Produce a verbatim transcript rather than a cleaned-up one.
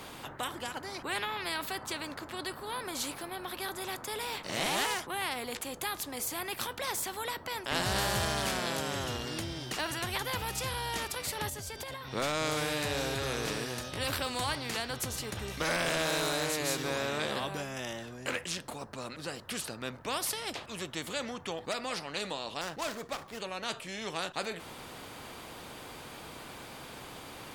Pas regardé? Ouais, non, mais en fait, il y avait une coupure de courant, mais j'ai quand même regardé la télé. Hein? Ouais, elle était éteinte, mais c'est un écran plat, ça vaut la peine. Ah. Euh, vous avez regardé avant-hier euh, le truc sur la société, là? Ouais, ouais, ouais. Le vraiment annulé à notre société. Bah, ouais, c'est sûr. Ah, ben, ouais. Eh ben, j'y crois pas. Vous avez tous la même pensée. Vous êtes des vrais moutons. Bah, moi, j'en ai marre, hein. Moi, je veux partir dans la nature, hein, avec...